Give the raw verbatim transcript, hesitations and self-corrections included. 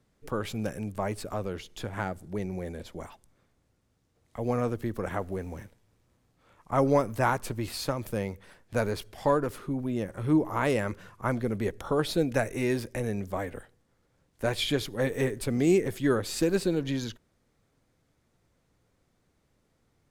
person that invites others to have win-win as well. I want other people to have win-win. I want that to be something that is part of who we are, who I am. I'm going to be a person that is an inviter. That's just, it, to me, if you're a citizen of Jesus